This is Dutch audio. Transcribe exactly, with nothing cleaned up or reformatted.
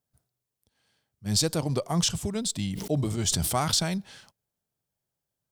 Men zet daarom de angstgevoelens, die onbewust en vaag zijn,